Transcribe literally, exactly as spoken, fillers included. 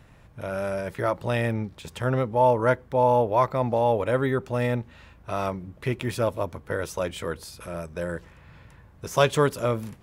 Uh, if you're out playing just tournament ball, rec ball, walk-on ball, whatever you're playing, um, pick yourself up a pair of slide shorts. Uh, they're the slide shorts of